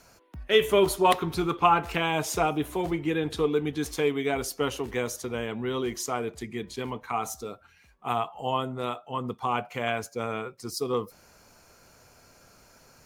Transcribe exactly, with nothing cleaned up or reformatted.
Hey, folks, welcome to the podcast. Uh, before we get into it, let me just tell you we got a special guest today. I'm really excited to get Jim Acosta uh, on the on the podcast uh, to sort of